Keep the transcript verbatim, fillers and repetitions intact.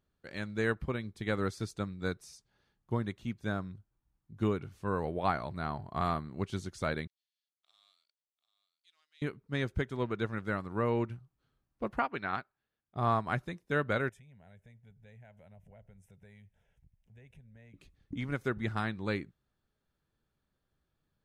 and they're putting together a system that's going to keep them good for a while now, um, which is exciting. Uh, you know, I may, may have picked a little bit different if they're on the road, but probably not. Um, I think they're a better team, and I think that they have enough weapons that they they can make, even if they're behind late.